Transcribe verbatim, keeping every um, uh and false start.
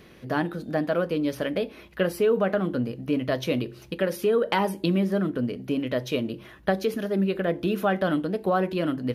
దానికి దాని తర్వాత ఏం చేస్తారంటే ఇక్కడ సేవ్ బటన్ ఉంటుంది, దీన్ని టచ్ చేయండి. ఇక్కడ సేవ్ యాజ్ ఇమేజ్ అని ఉంటుంది, దీన్ని టచ్ చేయండి. టచ్ చేసిన తర్వాత మీకు ఇక్కడ డిఫాల్ట్ అని ఉంటుంది, క్వాలిటీ అని ఉంటుంది.